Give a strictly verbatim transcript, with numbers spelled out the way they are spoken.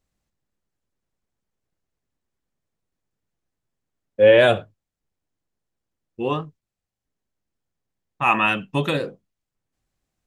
É, pô. Ah, mas pouca.